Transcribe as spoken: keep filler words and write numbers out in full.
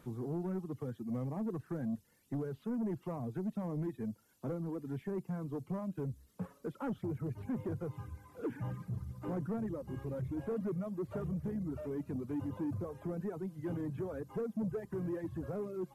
We're all over the place at the moment. I've got a friend, he wears so many flowers, every time I meet him, I don't know whether to shake hands or plant him. It's absolutely ridiculous. My granny loved this one, actually. It's entered number seventeen this week in the B B C Top twenty. I think you're going to enjoy it. Desmond Dekker and the Aces. Hello.